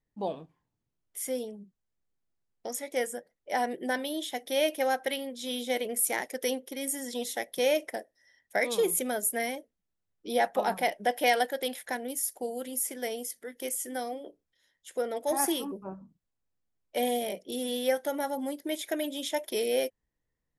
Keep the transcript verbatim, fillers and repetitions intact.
bom. Sim, com certeza. A- Na minha enxaqueca, eu aprendi a gerenciar, que eu tenho crises de enxaqueca Hum, fortíssimas, né? E a, po- ah, aque- daquela que eu tenho que ficar no escuro, em silêncio, porque senão, tipo, eu não consigo. caramba. É, e eu tomava muito medicamento de enxaqueca.